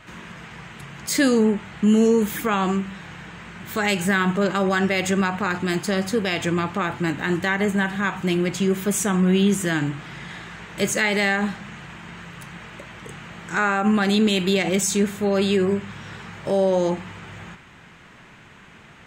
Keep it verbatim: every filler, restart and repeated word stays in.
to move from, for example, a one-bedroom apartment to a two-bedroom apartment, and that is not happening with you for some reason. It's either uh, money may be an issue for you, or